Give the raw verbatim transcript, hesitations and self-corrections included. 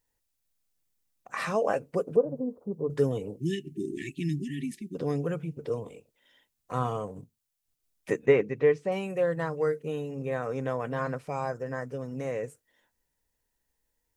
How, like, what, what are these people doing? What, like, you know, what are these people doing? What are people doing? Um, they, they're saying they're not working, you know, you know, a nine to five, they're not doing this.